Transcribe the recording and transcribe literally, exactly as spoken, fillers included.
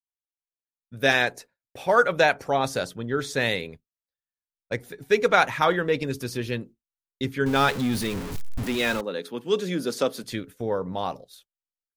that part of that process, when you're saying, like, th- think about how you're making this decision if you're not using the analytics. We'll, we'll just use a substitute for models.